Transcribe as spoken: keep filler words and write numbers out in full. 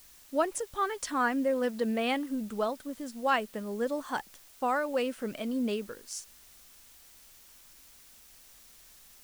Once upon a time there lived a man who dwelt with his wife in a little hut, far away from any neighbors.